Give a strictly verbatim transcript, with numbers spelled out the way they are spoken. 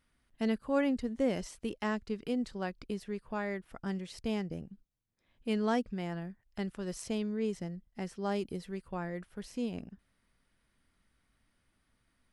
And according to this, the active intellect is required for understanding, in like manner, and for the same reason as light is required for seeing.